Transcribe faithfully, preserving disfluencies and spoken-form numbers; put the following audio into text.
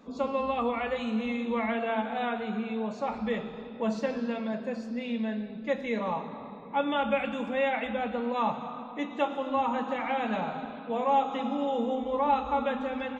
صلى الله عليه وعلى آله وصحبه وسلم تسليما كثيرا. أما بعد، فيا عباد الله، اتقوا الله تعالى وراقبوه مراقبة من